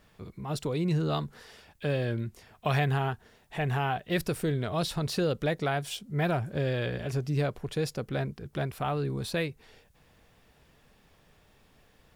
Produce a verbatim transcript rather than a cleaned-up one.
meget stor enighed om. Øh, og han har, han har efterfølgende også håndteret Black Lives Matter, øh, altså de her protester blandt, blandt farvede i U S A.